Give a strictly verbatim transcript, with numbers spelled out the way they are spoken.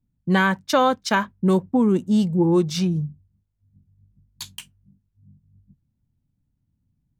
na-acha ọcha n'okpuru igwe ojii.